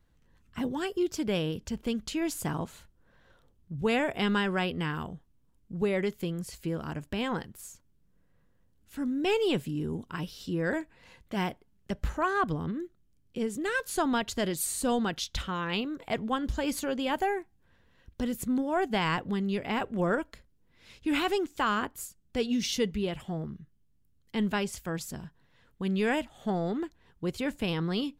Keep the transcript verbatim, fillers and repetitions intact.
I want you today to think to yourself, where am I right now? Where do things feel out of balance? For many of you, I hear that the problem is not so much that it's so much time at one place or the other, but it's more that when you're at work, you're having thoughts that you should be at home, and vice versa. When you're at home with your family,